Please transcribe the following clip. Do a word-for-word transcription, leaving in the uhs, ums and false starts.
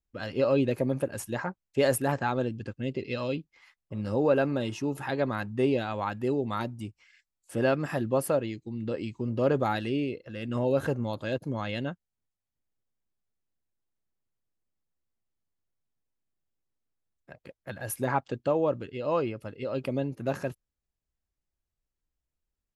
بقى الاي اي ده كمان في الاسلحه، في اسلحه اتعملت بتقنيه الاي اي، ان هو لما يشوف حاجه معديه او عدو معدي في لمح البصر يكون دا يكون ضارب عليه، لان هو واخد معطيات معينه. الاسلحه بتتطور بالاي اي، فالاي اي كمان تدخل.